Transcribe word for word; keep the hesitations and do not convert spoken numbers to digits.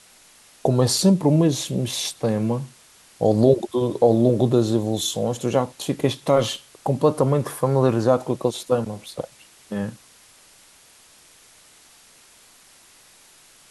Como é sempre o mesmo sistema, ao longo, do- ao longo das evoluções, tu já te ficas, estás completamente familiarizado com aquele sistema, percebes? É.